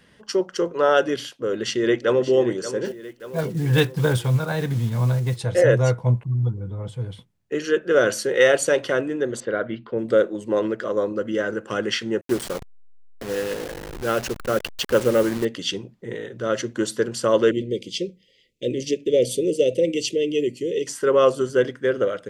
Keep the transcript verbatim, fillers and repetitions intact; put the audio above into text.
Çok çok nadir böyle şey reklama boğmuyor seni. Ya, ücretli versiyonlar ayrı bir dünya. Ona geçersen Evet. daha kontrollü oluyor. Doğru söylüyorsun. Ücretli versiyon. Eğer sen kendin de mesela bir konuda uzmanlık alanında bir yerde paylaşım yapıyorsan e, daha çok takipçi kazanabilmek için, e, daha çok gösterim sağlayabilmek için yani ücretli versiyonu zaten geçmen gerekiyor. Ekstra bazı özellikleri de var.